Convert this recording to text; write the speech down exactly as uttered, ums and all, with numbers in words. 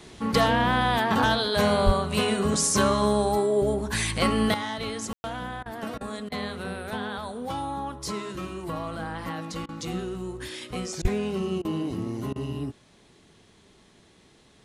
And I, I love you so, and that is why whenever I want to, all I have to do is dream.